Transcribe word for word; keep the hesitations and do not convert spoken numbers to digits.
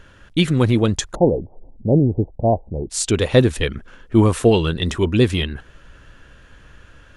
Even when he went to college, many of his classmates stood ahead of him, who have fallen into oblivion.